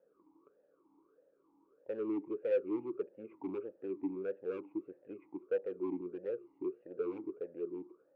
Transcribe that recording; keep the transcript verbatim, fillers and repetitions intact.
Они тряхают люди, по птичку, может перенимать младшую сестричку с папой горе не видать, все всегда любят, обедают.